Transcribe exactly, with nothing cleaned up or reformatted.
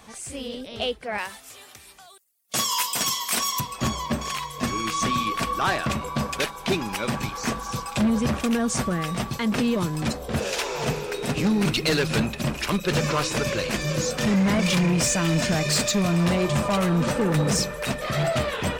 C. Acra. C. Lion, the king of beasts. Music from elsewhere and beyond. Huge elephant trumpet across the plains. Imaginary soundtracks to unmade foreign films.